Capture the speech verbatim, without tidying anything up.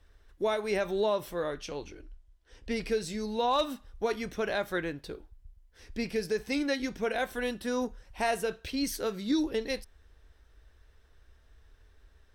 why we have love for our children. Because you love what you put effort into. Because the thing that you put effort into has a piece of you in it.